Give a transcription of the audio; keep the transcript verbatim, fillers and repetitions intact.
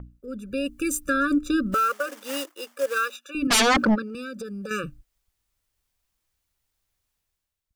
Uzbekistan च बाबर गी इक राश्ट्री नायक मन्नेआ जंदा ऐ।